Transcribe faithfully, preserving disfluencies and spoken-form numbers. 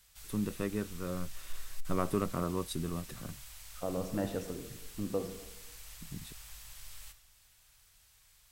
الكرتون ده فاجر. آه، هبعتهولك على الواتس دلوقتي حالا. خلاص ماشي يا صديقي، منتظر.